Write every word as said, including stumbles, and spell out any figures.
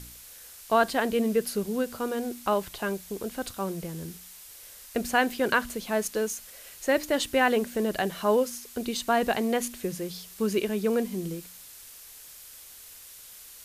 Orte, an denen wir zur Ruhe kommen, auftanken und Vertrauen lernen. Im Psalm vierundachtzig heißt es: Selbst der Sperling findet ein Haus und die Schwalbe ein Nest für sich, wo sie ihre Jungen hinlegt.